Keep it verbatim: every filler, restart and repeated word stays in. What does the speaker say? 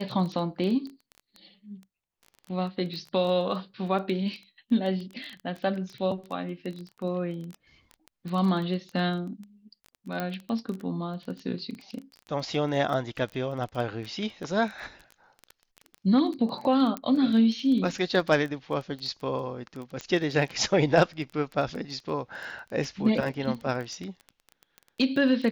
être en santé, pouvoir faire du sport, pouvoir payer la, la salle de sport pour aller faire du sport et pouvoir manger sain. Bah, je pense que pour moi, ça, c'est le succès. Donc, si on est handicapé, on n'a pas réussi, c'est ça? Non, pourquoi? On a réussi. Parce que tu as parlé de pouvoir faire du sport et tout. Parce qu'il y a des gens qui sont inaptes qui ne peuvent pas faire du sport. Est-ce pourtant Mais qu'ils n'ont pas réussi? ils peuvent